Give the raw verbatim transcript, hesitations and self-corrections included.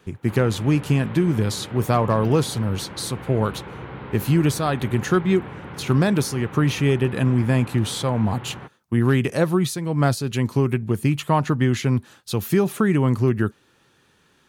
because we can't do this without our listeners' support. If you decide to contribute, it's tremendously appreciated, and we thank you so much. We read every single message included with each contribution, so feel free to include your